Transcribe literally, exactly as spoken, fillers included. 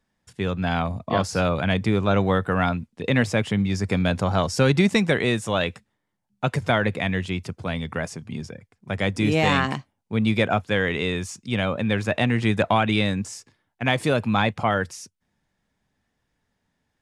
field now yes. also, and I do a lot of work around the intersection of music and mental health. So I do think there is like a cathartic energy to playing aggressive music. Like I do yeah. think when you get up there, it is, you know, and there's the energy of the audience. And I feel like my parts